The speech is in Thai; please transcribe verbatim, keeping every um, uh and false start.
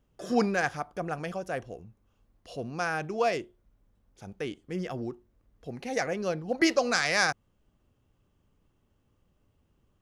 คุณนะครับกำลังไม่เข้าใจผมผมมาด้วยสันติไม่มีอาวุธผมแค่อยากได้เงินผมผิดตรงไหนอ่ะ